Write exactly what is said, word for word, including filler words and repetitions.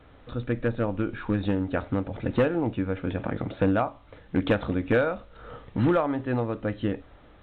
Notre spectateur deux choisit une carte n'importe laquelle, donc il va choisir par exemple celle-là, le quatre de cœur. Vous la remettez dans votre paquet